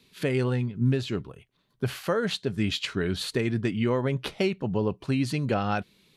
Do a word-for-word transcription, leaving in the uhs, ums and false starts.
failing miserably. The first of these truths stated that you are incapable of pleasing God